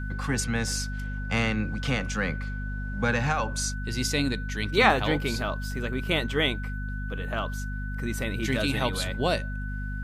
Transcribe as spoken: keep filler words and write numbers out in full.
Christmas, and we can't drink, but it helps. Is he saying that drinking yeah, helps? Yeah, drinking helps. He's like, we can't drink, but it helps. Because he's saying that he drinking does anyway. Drinking helps what?